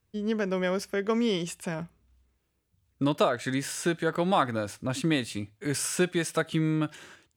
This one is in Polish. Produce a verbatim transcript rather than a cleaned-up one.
i nie będą miały swojego miejsca. No tak, czyli syp jako magnes na śmieci. Syp jest takim